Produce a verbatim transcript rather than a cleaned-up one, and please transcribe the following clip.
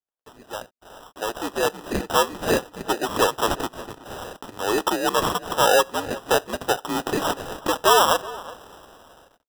Ja, das ist ja die Revision von die neue Corona-Verordnung ist seit Mittwoch gültig. Bis dahin